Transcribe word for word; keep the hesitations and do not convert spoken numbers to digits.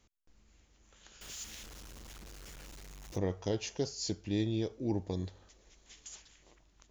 прокачка сцепления урбан